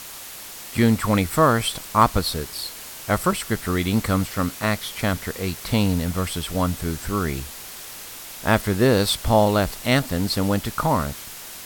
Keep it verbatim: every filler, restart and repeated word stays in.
June twenty-first, opposites. Our first scripture reading comes from Acts chapter eighteen and verses one through three. After this, Paul left Athens and went to Corinth.